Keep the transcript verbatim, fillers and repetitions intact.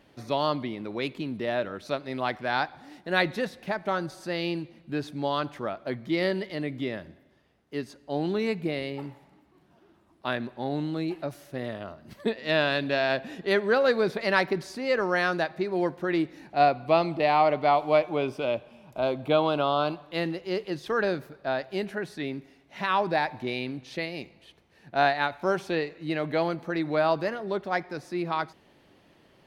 zombie in The Waking Dead or something like that. And I just kept on saying this mantra again and again. It's only a game. I'm only a fan. and uh, it really was, and I could see it around that people were pretty uh, bummed out about what was uh, uh, going on. And it, it's sort of uh, interesting how that game changed. Uh, at first, it, you know, going pretty well. Then it looked like the Seahawks